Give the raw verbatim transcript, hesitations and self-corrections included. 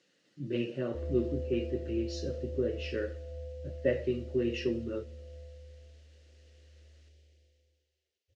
may help lubricate the base of the glacier, affecting glacial melt.